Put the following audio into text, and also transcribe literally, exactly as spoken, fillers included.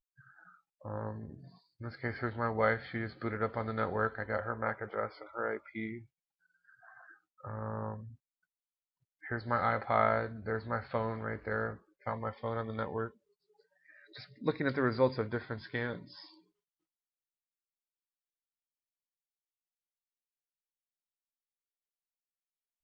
Um, in this case, here's my wife. She just booted up on the network. I got her M A C address and her I P. Um, here's my iPod. There's my phone right there. Found my phone on the network. Just looking at the results of different scans.